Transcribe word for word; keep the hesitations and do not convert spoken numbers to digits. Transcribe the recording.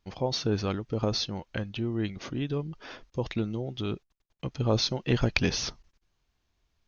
française à l'opération Enduring Freedom porte le nom de opération Héraclès.